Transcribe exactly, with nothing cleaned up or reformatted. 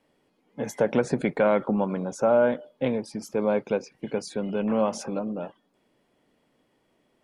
Está clasificada como amenazada en el Sistema de Clasificación de Nueva Zelanda.